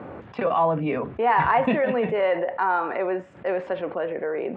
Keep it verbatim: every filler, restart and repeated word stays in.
to all of you. Yeah, I certainly did. Um, it was it was such a pleasure to read.